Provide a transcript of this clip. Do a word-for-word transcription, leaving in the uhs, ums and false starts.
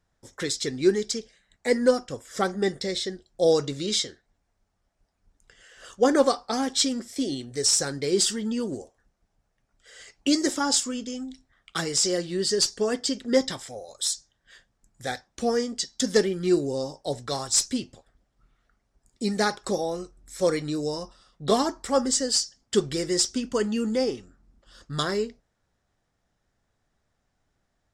of Christian unity and not of fragmentation or division. One overarching theme this Sunday is renewal. In the first reading, Isaiah uses poetic metaphors that point to the renewal of God's people. In that call for renewal, God promises to give his people a new name, my